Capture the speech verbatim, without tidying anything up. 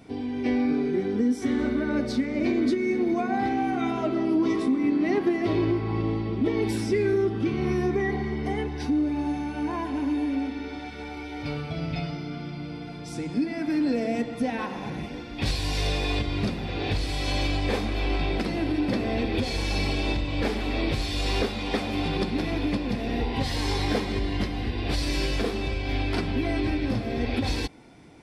In this ever-changing world in which we live in, makes you give it and cry. Say live and let die.